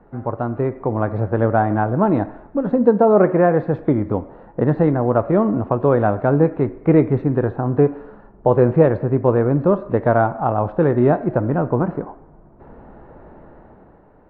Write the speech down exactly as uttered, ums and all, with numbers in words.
importante como la que se celebra en Alemania. Bueno, se ha intentado recrear ese espíritu. En esa inauguración nos faltó el alcalde, que cree que es interesante potenciar este tipo de eventos de cara a la hostelería y también al comercio.